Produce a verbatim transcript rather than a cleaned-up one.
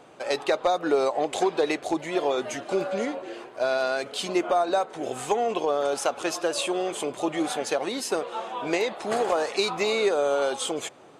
Être capable, entre autres, d'aller produire du contenu euh, qui n'est pas là pour vendre euh, sa prestation, son produit ou son service, mais pour aider euh, son